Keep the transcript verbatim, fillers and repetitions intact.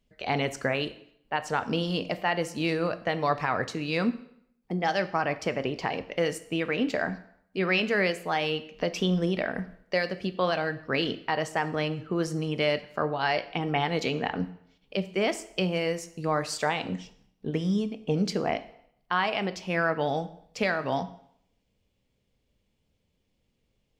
and it's great. That's not me. If that is you, then more power to you. Another productivity type is the arranger. The arranger is like the team leader. They're the people that are great at assembling who's needed for what and managing them. If this is your strength, lean into it. I am a terrible, terrible